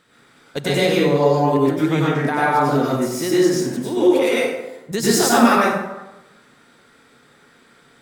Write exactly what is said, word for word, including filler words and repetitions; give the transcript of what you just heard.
A decade along with three hundred thousand of its citizens. Okay, this is something like